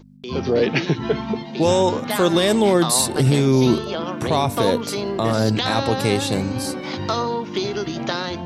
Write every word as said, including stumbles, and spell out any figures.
That's right. Well, for landlords who profit on applications,